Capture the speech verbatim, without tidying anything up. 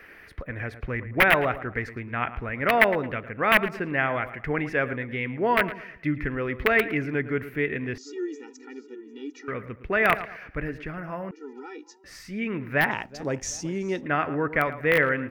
and has played well after basically not playing at all. And Duncan Robinson now, after twenty-seven in game one, dude can really play, isn't a good fit in this series. That's kind of the nature of the playoffs. But has John Hollinger right? Seeing that, like seeing it not work out there, and